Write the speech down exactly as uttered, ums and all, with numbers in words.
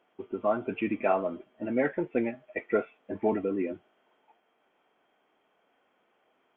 was designed by Judy Garland, an American singer, actress, and vaudevillian.